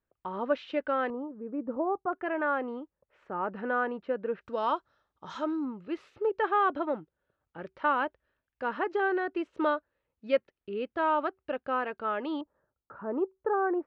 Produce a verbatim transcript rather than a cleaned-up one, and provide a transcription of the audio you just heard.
आवश्यकानि विविधोपकरणानि, साधनानि च दृष्ट्वा अहं विस्मितः अभवम्। अर्थात् कः जानाति स्म यत् एतावत्प्रकारकाणि खनित्राणि